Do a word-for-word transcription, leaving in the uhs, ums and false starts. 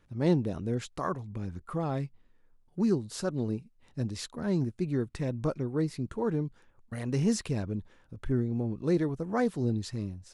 The man down there, startled by the cry, wheeled suddenly, and descrying the figure of Tad Butler racing toward him, ran to his cabin, appearing a moment later with a rifle in his hands.